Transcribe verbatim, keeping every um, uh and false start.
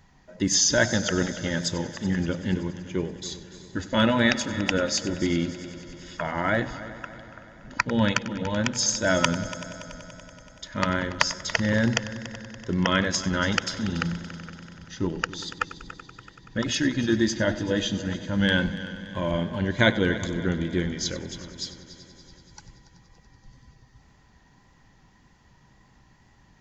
These seconds are going to cancel in your individuals. Your final answer for this will be five point one seven times ten to the minus nineteen joules. Make sure you can do these calculations when you come in uh, on your calculator, because we're going to be doing these several times.